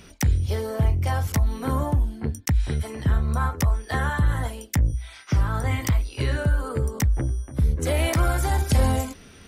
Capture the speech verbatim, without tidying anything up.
You're like a full moon, and I'm up all night, howling at you. Tables are turned.